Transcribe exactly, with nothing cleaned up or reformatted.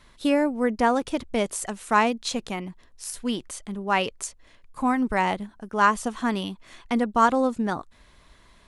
Here were delicate bits of fried chicken, sweet and white, cornbread, a glass of honey, and a bottle of milk.